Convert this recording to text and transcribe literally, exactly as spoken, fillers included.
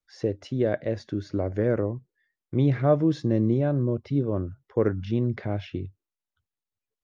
se tia estus la vero, mi havus nenian motivon por ĝin kaŝi.